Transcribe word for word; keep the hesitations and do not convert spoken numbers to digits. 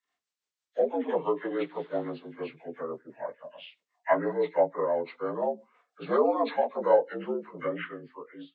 Welcome to the Hercules Performance and Physical Therapy Podcast. I'm your host, Doctor Alex Brando. Today we're going to talk about injury prevention for A C L.